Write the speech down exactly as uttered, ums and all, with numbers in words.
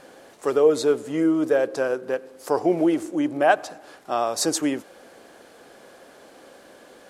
For those of you that uh, that for whom we've we've met uh, since we've